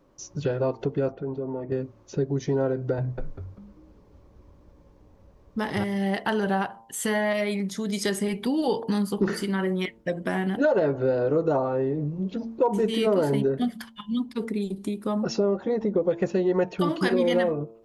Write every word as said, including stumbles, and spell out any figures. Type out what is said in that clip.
Cioè, l'altro piatto, insomma, che sai cucinare bene. Ma eh, allora, se il giudice sei tu, non so cucinare niente bene. Non è vero, dai, Sì, tu sei obiettivamente. molto, molto critico. Sono critico perché se gli metti un Comunque mi chilo viene, là.